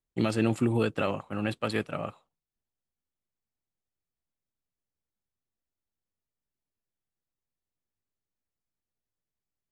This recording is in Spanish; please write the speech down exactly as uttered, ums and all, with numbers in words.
y más en un flujo de trabajo, en un espacio de trabajo.